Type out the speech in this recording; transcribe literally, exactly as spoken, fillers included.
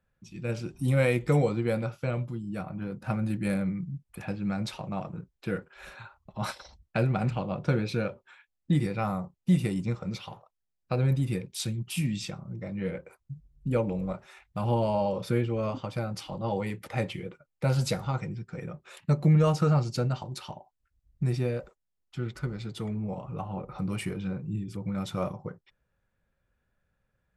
但是因为跟我这边的非常不一样，就是他们这边还是蛮吵闹的，就是啊、还是蛮吵闹，特别是地铁上，地铁已经很吵了，他这边地铁声音巨响，感觉要聋了。然后所以说好像吵闹我也不太觉得，但是讲话肯定是可以的。那公交车上是真的好吵，那些就是特别是周末，然后很多学生一起坐公交车会。